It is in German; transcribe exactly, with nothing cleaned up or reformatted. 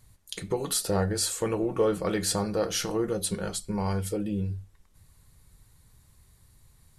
Geburtstages von Rudolf Alexander Schröder zum ersten Mal verliehen.